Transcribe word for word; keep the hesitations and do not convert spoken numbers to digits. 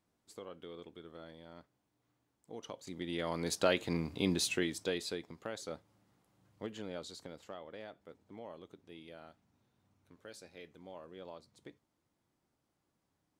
Just thought I'd do a little bit of a uh, autopsy video on this Daikin Industries D C compressor. Originally I was just going to throw it out, but the more I look at the uh, compressor head, the more I realise it's a bit